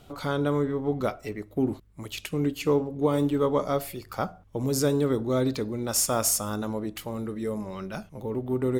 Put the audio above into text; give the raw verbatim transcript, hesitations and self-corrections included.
Kanda mu bibuga ebikulu mu kitundu ky'obugwanjuba bwa Afrika, omuzannyo bwe gwali tegunnasaasaana mu bitundu by'omunda ng'oluguudo